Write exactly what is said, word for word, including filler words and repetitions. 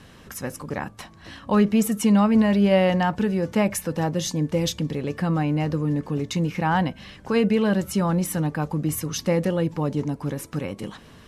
Svjetskog rata. Ovaj pisac i novinar je napravio tekst o tadašnjim teškim prilikama i nedovoljnoj količini hrane koja je bila racionisana kako bi se uštedela i podjednako rasporedila.